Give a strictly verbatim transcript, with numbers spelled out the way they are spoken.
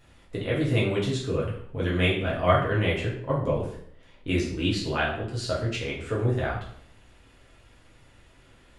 that everything which is good, whether made by art or nature, or both, is least liable to suffer change from without.